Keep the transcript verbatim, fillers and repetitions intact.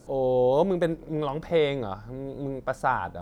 โอ้มึงเป็นมึงร้องเพลงเหรอมึงประสาทเหรอ